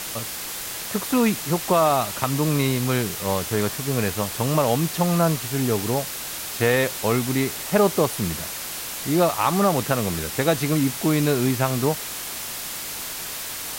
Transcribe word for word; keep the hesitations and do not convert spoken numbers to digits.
어, 특수 효과 감독님을 어, 저희가 초빙을 해서 정말 엄청난 기술력으로 제 얼굴이 해로 떴습니다. 이거 아무나 못하는 겁니다. 제가 지금 입고 있는 의상도